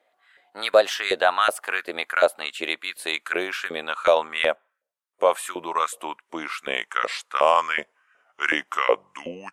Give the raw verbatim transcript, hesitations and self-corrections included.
Небольшие дома с крытыми красной черепицей крышами на холме. Повсюду растут пышные каштаны, река Дуть,